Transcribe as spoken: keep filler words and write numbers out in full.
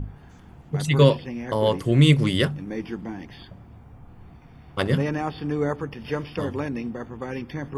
by 혹시 이거 purchasing 어 equity 도미구이야? in major banks. 아니야? They announced a new effort to jumpstart 어. lending by providing temporary